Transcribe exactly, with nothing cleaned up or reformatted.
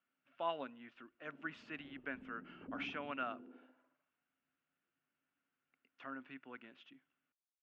following you through every city you've been through are showing up, turning people against you.